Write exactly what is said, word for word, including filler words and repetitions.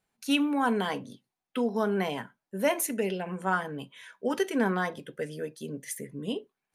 βασική μου ανάγκη του γονέα δεν συμπεριλαμβάνει ούτε την ανάγκη του παιδιού εκείνη τη στιγμή,